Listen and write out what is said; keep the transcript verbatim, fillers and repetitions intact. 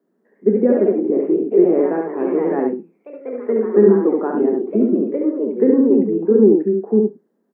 विद्यापति जैसी प्रेरणा छाया आई। फिल्म तो कामयाब थी, फिल्म के गीतों ने भी खूब